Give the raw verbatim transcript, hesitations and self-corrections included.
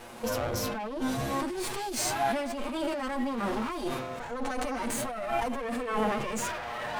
This was right? Look at his face. Guys, hindi ka narating mabuhay. I look like him, I swear. I do it here, guys.